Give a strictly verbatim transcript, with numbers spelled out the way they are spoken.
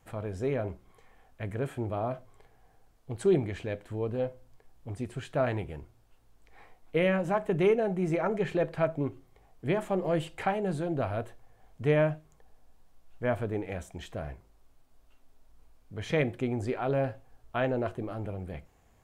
Pharisäern ergriffen war und zu ihm geschleppt wurde, um sie zu steinigen. Er sagte denen, die sie angeschleppt hatten: Wer von euch keine Sünde hat, der werfe den ersten Stein. Beschämt gingen sie alle, einer nach dem anderen, weg.